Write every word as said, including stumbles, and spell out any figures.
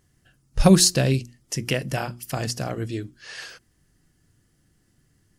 post day to get that five-star review.